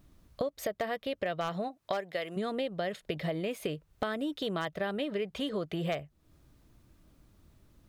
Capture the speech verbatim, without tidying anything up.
उपसतह के प्रवाहों और गर्मियों में बर्फ पिघलने से पानी की मात्रा में वृद्धि होती है।